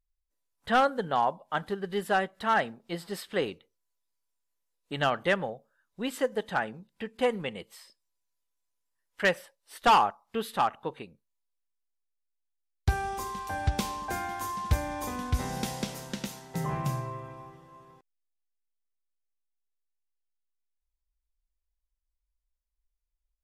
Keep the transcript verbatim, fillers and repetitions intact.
Turn the knob until the desired time is displayed. In our demo, we set the time to ten minutes. Press Start to start cooking.